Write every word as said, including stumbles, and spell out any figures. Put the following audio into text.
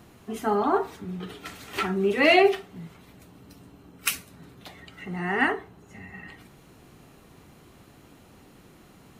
그래서 장미를 하나, 자,